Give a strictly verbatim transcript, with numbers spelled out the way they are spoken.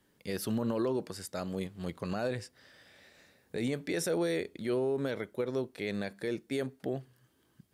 Eh, su monólogo pues está muy, muy con madres. De ahí empieza, güey. Yo me recuerdo que en aquel tiempo